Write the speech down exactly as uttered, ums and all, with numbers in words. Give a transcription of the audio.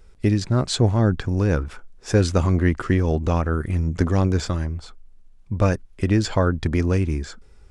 "It is not so hard to live," says the hungry Creole daughter in The Grandissimes, "but it is hard to be ladies."